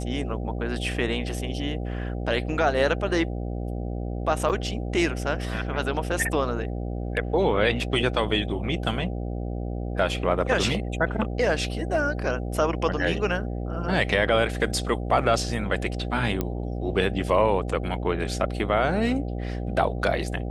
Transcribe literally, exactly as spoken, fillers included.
cassino, alguma coisa diferente, assim, que, pra ir com galera, pra daí passar o dia inteiro, sabe? Pra fazer uma festona daí. É boa, a gente podia talvez dormir também? Você acha que lá dá Eu pra acho dormir? que, Chácara? eu acho que dá, cara. Sábado pra Olha aí. domingo, né? Ah, Ah, é que aí a galera fica despreocupada, assim, não vai ter que, tipo, ah, o Uber de volta, alguma coisa. Sabe que vai dar o gás, né?